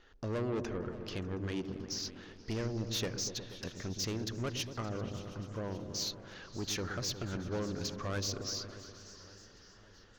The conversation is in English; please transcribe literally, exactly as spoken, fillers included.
Along with her came her maidens, bearing a chest that contained much iron and bronze, which her husband had won as prizes.